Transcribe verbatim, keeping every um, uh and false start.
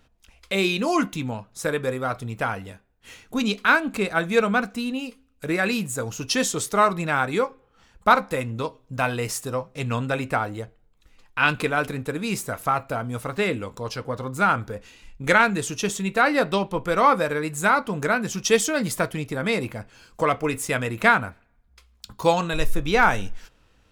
e in ultimo sarebbe arrivato in Italia. Quindi anche Alviero Martini realizza un successo straordinario partendo dall'estero e non dall'Italia. Anche l'altra intervista fatta a mio fratello, Coach a Quattro Zampe, grande successo in Italia dopo però aver realizzato un grande successo negli Stati Uniti d'America, con la polizia americana, con l'F B I,